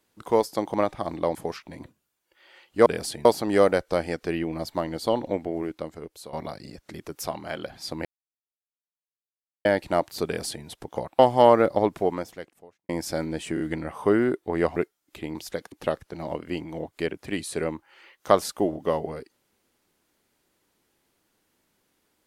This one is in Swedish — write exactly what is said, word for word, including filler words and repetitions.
podcast som kommer att handla om forskning. Jag, det syns. Jag som gör detta heter Jonas Magnusson och bor utanför Uppsala i ett litet samhälle som är knappt så det syns på kartan. Jag har hållit på med släktforskning sedan tjugohundrasju och jag har kring släkttrakterna av Vingåker, Tryserum, Karlskoga och